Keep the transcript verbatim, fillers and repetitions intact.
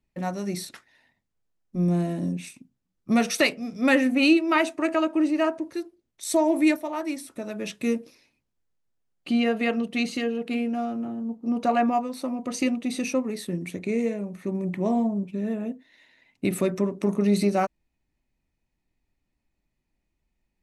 nada disso. Mas, mas gostei. Mas vi mais por aquela curiosidade porque só ouvia falar disso. Cada vez que, que ia ver notícias aqui no, no, no- no telemóvel, só me apareciam notícias sobre isso. E não sei o quê, é um filme muito bom. Não sei, é. E foi por, por curiosidade.